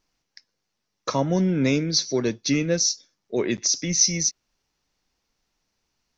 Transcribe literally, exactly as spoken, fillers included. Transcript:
Common names for the genus or its species